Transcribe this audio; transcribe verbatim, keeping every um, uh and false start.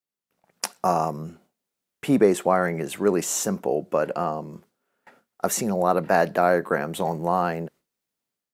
um, P-base wiring is really simple, but um, I've seen a lot of bad diagrams online.